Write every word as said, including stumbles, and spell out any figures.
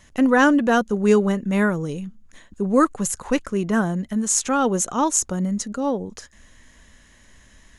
and round about the wheel went merrily. The work was quickly done, and the straw was all spun into gold.